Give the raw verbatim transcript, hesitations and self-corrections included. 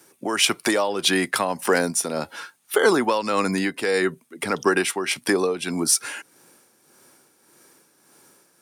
worship theology conference, and a fairly well-known in the U K kind of British worship theologian was